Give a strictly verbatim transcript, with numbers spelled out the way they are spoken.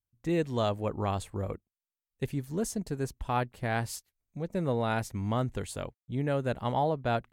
did love what Ross wrote. If you've listened to this podcast within the last month or so, you know that I'm all about